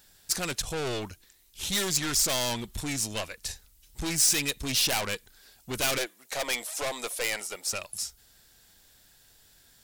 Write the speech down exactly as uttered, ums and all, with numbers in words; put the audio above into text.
It's kind of told, here's your song, please love it. Please sing it, please shout it, without it coming from the fans themselves.